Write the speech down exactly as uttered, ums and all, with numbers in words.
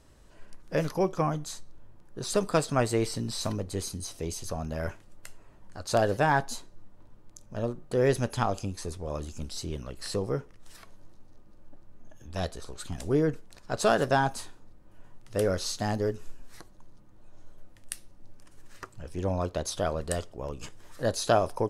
And core cards, there's some customizations, some Magician's faces on there. Outside of that, well, there is metallic inks as well, as you can see in like silver. That just looks kind of weird. Outside of that, they are standard. If you don't like that style of deck, well, that style of core